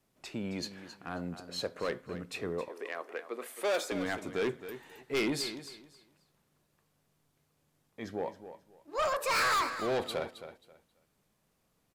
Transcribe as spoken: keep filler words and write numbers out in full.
tease and separate the material of the outlet. But the first thing we have to do is is what? Water. Water.